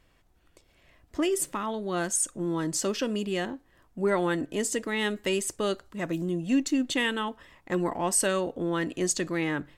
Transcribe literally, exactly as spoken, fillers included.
Please follow us on social media. We're on Instagram, Facebook. We have a new YouTube channel, and we're also on Instagram.